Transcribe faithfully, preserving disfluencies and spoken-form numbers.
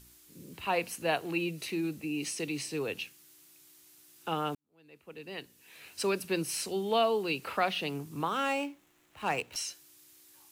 pipes that lead to the city sewage um, when they put it in. So it's been slowly crushing my pipes